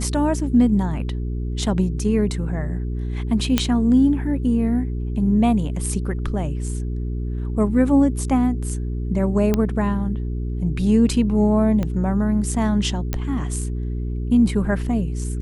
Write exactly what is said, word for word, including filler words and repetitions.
Stars of midnight shall be dear to her, and she shall lean her ear in many a secret place, where rivulets dance their wayward round, and beauty born of murmuring sound shall pass into her face.